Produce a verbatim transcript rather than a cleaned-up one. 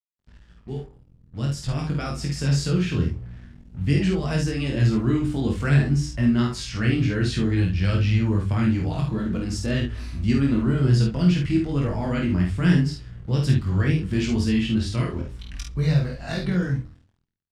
Well, let's talk about success socially. Visualizing it as a room full of friends and not strangers who are going to judge you or find you awkward, but instead viewing the room as a bunch of people that are already my friends, well, that's a great visualization to start with. We have Edgar